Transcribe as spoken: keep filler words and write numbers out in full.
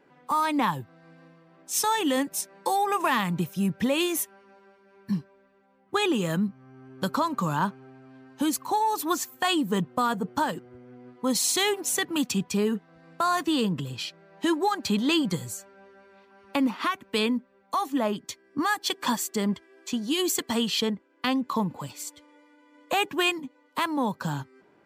I know. Silence all around, if you please. William, the Conqueror, whose cause was favoured by the Pope, was soon submitted to by the English, who wanted leaders, and had been, of late, much accustomed to usurpation and conquest. Edwin and Morcar,